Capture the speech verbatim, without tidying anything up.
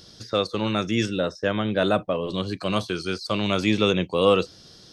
Estas son unas islas, se llaman Galápagos, no sé si conoces, es- son unas islas en Ecuador.